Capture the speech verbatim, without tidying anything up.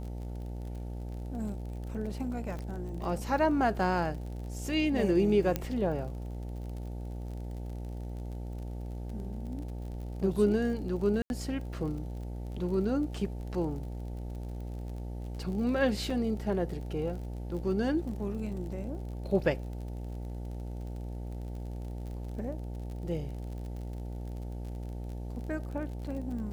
어, 별로 생각이 안 나는데. 어, 사람마다 쓰이는 네네. 의미가 틀려요. 음, 누구는 누구는 슬픔, 누구는 기쁨. 정말 쉬운 힌트 하나 드릴게요. 누구는 모르겠는데요. 고백. 고백? 네. 고백할 때는